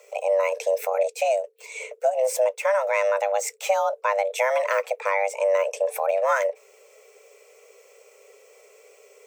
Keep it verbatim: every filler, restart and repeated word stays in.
in nineteen forty-two. Putin's maternal grandmother was killed by the German occupiers in nineteen forty-one.